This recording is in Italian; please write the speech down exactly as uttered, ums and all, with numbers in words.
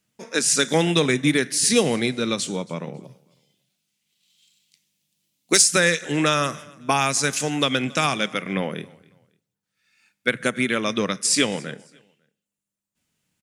e secondo le direzioni della sua parola. Questa è una base fondamentale per noi, per capire l'adorazione.